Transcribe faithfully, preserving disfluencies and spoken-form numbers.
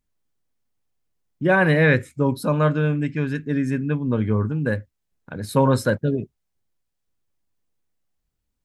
Yani evet, doksanlar dönemindeki özetleri izlediğimde bunları gördüm de. Hani sonrası da tabii